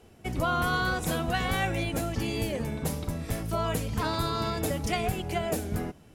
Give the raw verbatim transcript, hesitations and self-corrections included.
It was a very good year for the Undertaker.